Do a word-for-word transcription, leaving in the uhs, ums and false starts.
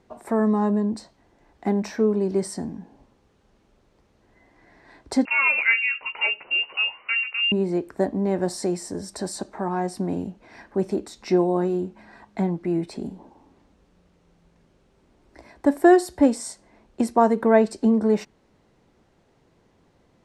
for a moment and truly listen. To music that never ceases to surprise me with its joy and beauty. The first piece is by the great English